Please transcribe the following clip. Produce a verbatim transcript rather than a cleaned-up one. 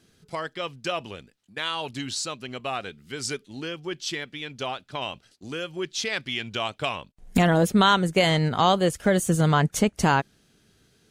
Park of Dublin. Now do something about it. Visit live with champion dot com. live with champion dot com. I don't know, this mom is getting all this criticism on TikTok.